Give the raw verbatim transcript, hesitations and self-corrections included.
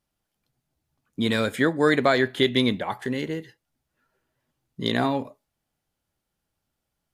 You know, if you're worried about your kid being indoctrinated, you know,